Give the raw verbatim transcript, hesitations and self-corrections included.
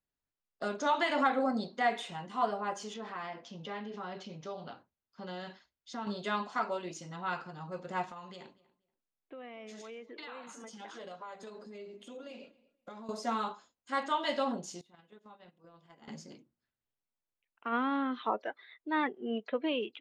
呃，装备的话，如果你带全套的话，其实还挺占地方，也挺重的。可能像你这样跨国旅行的话，可能会不太方便。对，我也是，我也是这两次潜水么想。的话就可以租赁，然后像它装备都很齐全，这方面不用太担心。啊，好的，那你可不可以